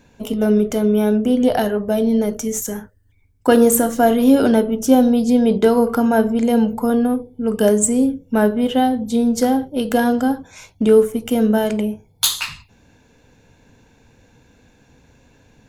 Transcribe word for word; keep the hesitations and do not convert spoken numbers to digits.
kilomita mia mbili arobaini na tisa. Kwenye safari hii unapitia miji midogo kama vile Mkono, Lugazi, Mavira, Jinja, Iganga ndio ufike mbali.